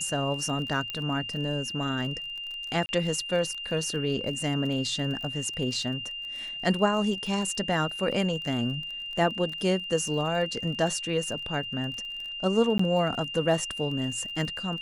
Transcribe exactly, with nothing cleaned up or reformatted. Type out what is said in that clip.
themselves on Doctor Martineau's mind after his first cursory examination of his patient, and while he cast about for anything that would give this large, industrious apartment a little more of the restfulness and comfort